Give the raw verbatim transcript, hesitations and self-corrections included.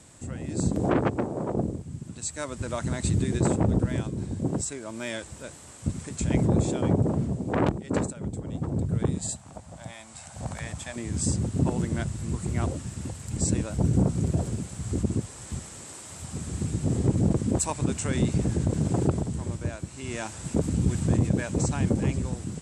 trees. I discovered that I can actually do this from the ground. You can see it on there, that pitch angle is showing yeah, just over twenty degrees, and where Jenny is holding that and looking up, you can see that. The top of the tree from about here would be about the same angle